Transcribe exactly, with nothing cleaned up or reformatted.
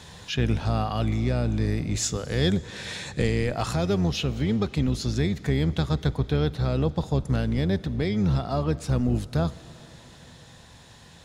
של העלייה לישראל. אחד המושבים בכינוס הזה התקיים תחת הכותרת הלא פחות מעניינת, בין הארץ המובטחת